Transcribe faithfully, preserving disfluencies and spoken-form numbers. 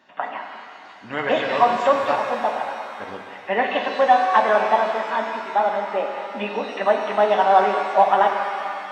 España. Nueve es con tonto a punta plana. Pero es que se puedan adelantar anticipadamente ningún, que vaya, que vaya a ganar la liga. Ojalá